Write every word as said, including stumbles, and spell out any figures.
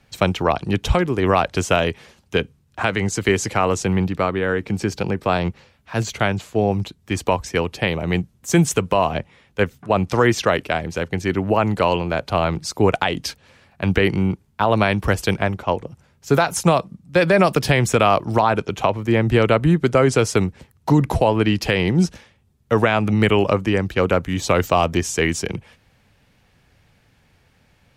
It's fun to write. And you're totally right to say that having Sofia Sakalis and Mindy Barbieri consistently playing has transformed this Box Hill team. I mean, since the bye, they've won three straight games. They've conceded one goal in that time, scored eight, and beaten Alamein, Preston and Calder. So that's not, they're, they're not the teams that are right at the top of the N P L W, but those are some good quality teams around the middle of the N P L W so far this season.